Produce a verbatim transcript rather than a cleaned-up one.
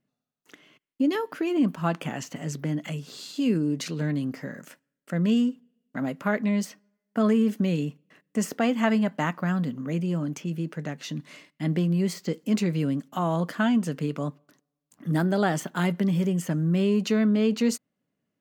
You know, creating a podcast has been a huge learning curve. For me, for my partners, believe me, despite having a background in radio and T V production and being used to interviewing all kinds of people, nonetheless, I've been hitting some major, major